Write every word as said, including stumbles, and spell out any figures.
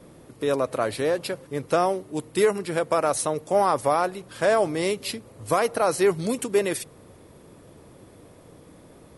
pela tragédia. Então, o termo de reparação com a Vale realmente vai trazer muito benefício.